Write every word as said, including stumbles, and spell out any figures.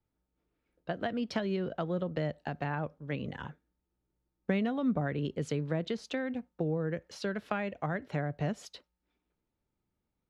But let me tell you a little bit about Raina. Raina Lombardi is a registered board certified art therapist.